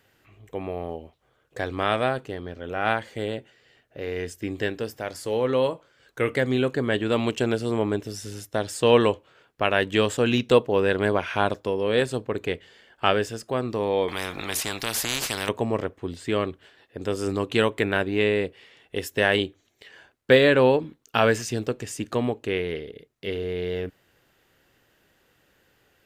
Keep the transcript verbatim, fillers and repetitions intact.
como calmada, que me relaje. Este, intento estar solo. Creo que a mí lo que me ayuda mucho en esos momentos es estar solo, para yo solito poderme bajar todo eso, porque a veces cuando me, me siento así genero como repulsión, entonces no quiero que nadie esté ahí, pero a veces siento que sí como que eh,